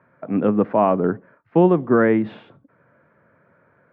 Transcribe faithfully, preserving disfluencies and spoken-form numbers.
of the Father, full of grace